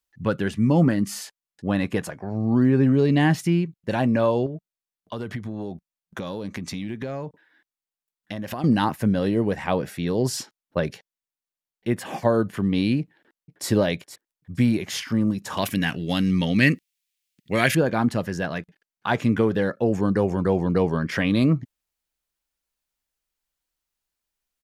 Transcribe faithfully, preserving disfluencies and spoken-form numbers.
But there's moments when it gets like really, really nasty that I know other people will go and continue to go. And if I'm not familiar with how it feels, like it's hard for me to like be extremely tough in that one moment. Where I feel like I'm tough is that like I can go there over and over and over and over in training.